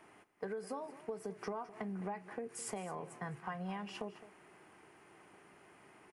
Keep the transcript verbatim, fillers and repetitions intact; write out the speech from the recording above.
The result was a drop in record sales and financial